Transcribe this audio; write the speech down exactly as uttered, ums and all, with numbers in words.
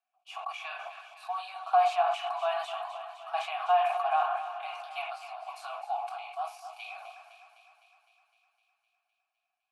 職種、そういう会社、職場への職会社に入るから連携物の骨力を取りますっていう